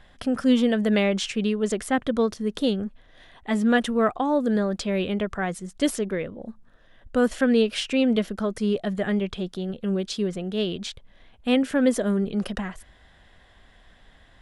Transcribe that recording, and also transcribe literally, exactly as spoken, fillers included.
conclusion of the marriage treaty was acceptable to the king, as much were all the military enterprises disagreeable, both from the extreme difficulty of the undertaking in which he was engaged, and from his own incapacity.